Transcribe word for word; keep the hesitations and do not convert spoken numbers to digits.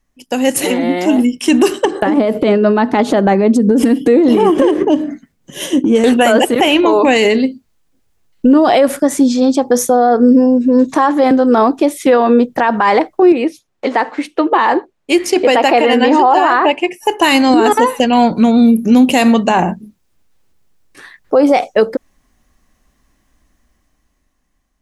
Que tô retendo muito É, líquido. tá retendo uma caixa d'água de duzentos litros. E eles Só ainda se teimam com for. ele. Não, eu fico assim, gente, a pessoa não, não tá vendo não que esse homem trabalha com isso. Ele tá acostumado. E tipo, Ele ele tá tá querendo querendo ajudar. enrolar. Pra que que você tá indo lá se você não, não, não quer mudar? Pois é, eu